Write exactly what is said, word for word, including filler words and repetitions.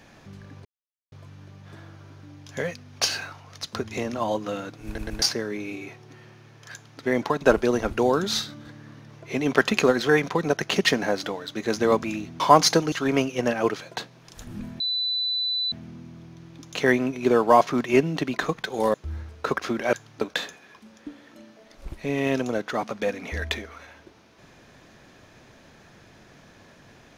Alright, let's put in all the necessary... It's very important that a building have doors. And in particular, it's very important that the kitchen has doors, because there will be constantly streaming in and out of it. Carrying either raw food in to be cooked, or cooked food out. And I'm going to drop a bed in here too.